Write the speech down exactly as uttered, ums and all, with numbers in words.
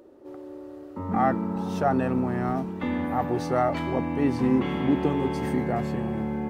ak channel moi. Après ça, vous pouvez bouton notification.